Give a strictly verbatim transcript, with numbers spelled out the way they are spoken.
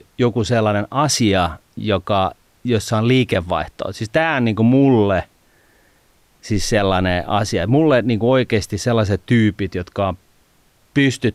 joku sellainen asia, joka, jossa on liikevaihtoa. Siis tämä on niin kuin mulle siis sellainen asia. Mulle niin kuin oikeasti sellaiset tyypit, jotka on pystyt